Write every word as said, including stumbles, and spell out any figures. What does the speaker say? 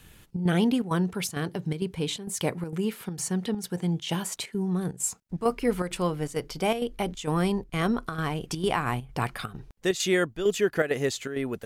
ninety-one percent of MIDI patients get relief from symptoms within just two months. Book your virtual visit today at join midi dot com. This year, build your credit history with the